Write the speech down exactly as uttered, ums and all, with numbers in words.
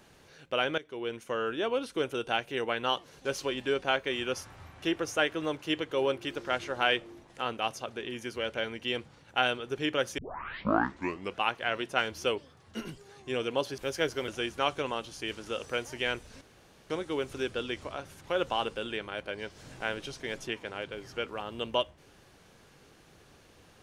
But I might go in for, yeah, we'll just go in for the P.E.K.K.A here, why not? This is what you do with P E K K A, you just keep recycling them, keep it going, keep the pressure high, and that's the easiest way of playing the game. Um, the people I see in the back every time, so, you know, there must be, this guy's going to, he's not going to manage to save his little prince again. Going to go in for the ability, quite, quite a bad ability in my opinion, and um, it's just going to get taken out, it's a bit random, but